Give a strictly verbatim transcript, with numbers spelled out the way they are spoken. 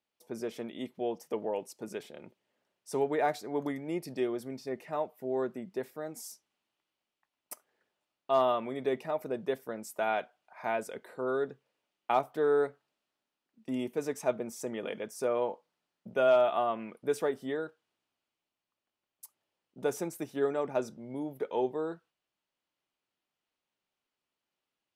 position equal to the world's position. So what we actually what we need to do is we need to account for the difference. Um, we need to account for the difference that has occurred after the physics have been simulated. So the um, this right here, the since the hero node has moved over